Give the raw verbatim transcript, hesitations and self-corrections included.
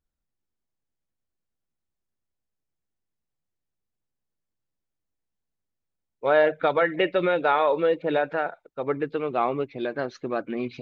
और यार कबड्डी तो मैं गांव में खेला था। कबड्डी तो मैं गांव में खेला था, उसके बाद नहीं